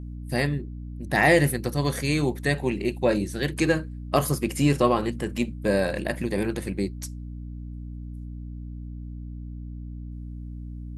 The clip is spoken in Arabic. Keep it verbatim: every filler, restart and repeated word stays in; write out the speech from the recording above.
فاهم؟ انت عارف انت طابخ ايه وبتاكل ايه كويس. غير كده ارخص بكتير طبعا انت تجيب آه، الاكل وتعمله انت في البيت.